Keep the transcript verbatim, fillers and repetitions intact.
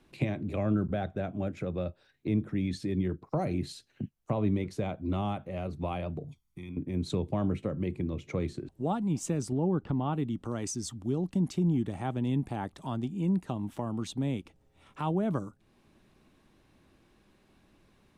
can't garner back that much of a increase in your price, probably makes that not as viable. And, and so farmers start making those choices. Watney says lower commodity prices will continue to have an impact on the income farmers make. However,